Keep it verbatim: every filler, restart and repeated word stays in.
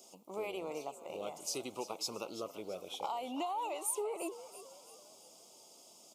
Really, really lovely. Well, yes. I'd see if you brought back some of that lovely weather, shall we? I know, it's really...